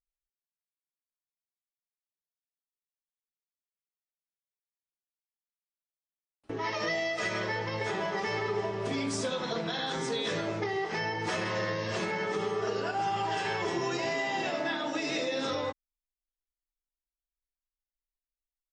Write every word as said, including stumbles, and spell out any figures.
Peaks of the mountain.